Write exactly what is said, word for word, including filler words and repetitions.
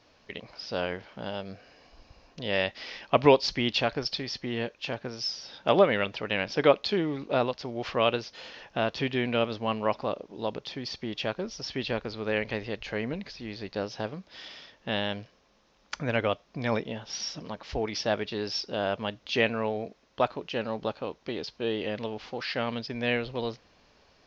So, um, yeah, I brought spear chuckers, two spear chuckers. Uh, let me run through it anyway. So I got two uh, lots of wolf riders, uh, two dune divers, one rock lobber, two spear chuckers. The spear chuckers were there in case he had treemen, because he usually does have them. Um, and then I got nearly yeah, something like forty savages. Uh, my general, Black Hawk General, Black Hawk B S B, and level four shamans in there, as well as